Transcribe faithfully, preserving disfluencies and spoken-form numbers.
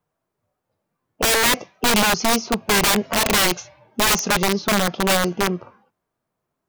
Emmett y Lucy superan a Rex y destruyen su máquina del tiempo.